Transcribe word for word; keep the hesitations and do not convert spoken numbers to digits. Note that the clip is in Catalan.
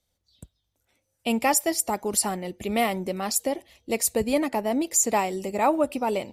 En cas d'estar cursant el primer any de màster, l'expedient acadèmic serà el de grau o equivalent.